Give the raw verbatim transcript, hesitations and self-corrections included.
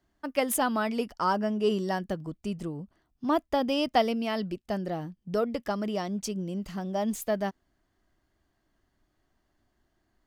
ಆ ಕೆಲ್ಸಾ ಮಾಡ್ಲಿಕ್ ಆಗಂಗೇ ಇಲ್ಲಂತ ಗೊತ್ತಿದ್ರೂ ಮತ್ ಅದೇ ತಲಿಮ್ಯಾಲ್ ಬಿತ್ತಂದ್ರ ದೊಡ್ಡ್ ಕಮರಿ ಅಂಚಿಗ್ ನಿಂತ್‌ಹಂಗ್ ಅನಸ್ತದ.